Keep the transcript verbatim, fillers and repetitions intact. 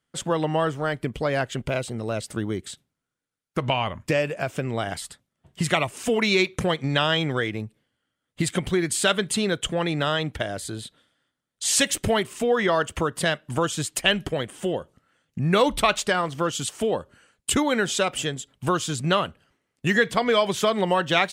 Guess where Lamar's ranked in play action passing the last three weeks? The bottom. Dead effing last. He's got a forty-eight point nine rating. He's completed seventeen of twenty-nine passes, six point four yards per attempt versus ten point four. No touchdowns versus four. Two interceptions versus none. You're going to tell me all of a sudden Lamar Jackson